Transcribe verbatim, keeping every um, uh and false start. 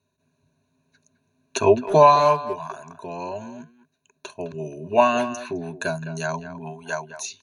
土瓜灣港銅鑼灣附近有無幼稚園？